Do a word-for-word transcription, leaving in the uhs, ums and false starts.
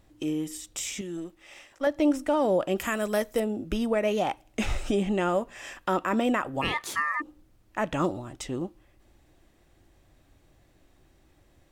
is to let things go and kind of let them be where they at. You know, um, I may not want to. I don't want to.